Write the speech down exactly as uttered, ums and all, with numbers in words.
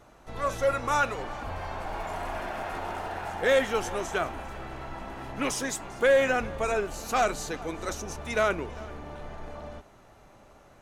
Los hermanos. Ellos nos llaman. Nos esperan para alzarse contra sus tiranos.